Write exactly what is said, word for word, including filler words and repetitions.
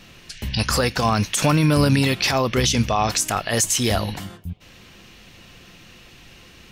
and click on twenty millimeter calibration box.stl.